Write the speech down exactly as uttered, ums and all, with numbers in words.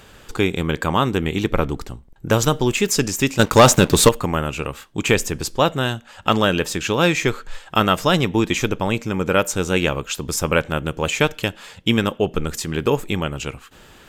эм эль-командами или продуктом. Должна получиться действительно классная тусовка менеджеров. Участие бесплатное, онлайн для всех желающих, а на офлайне будет еще дополнительная модерация заявок, чтобы собрать на одной площадке именно опытных тимлидов и менеджеров.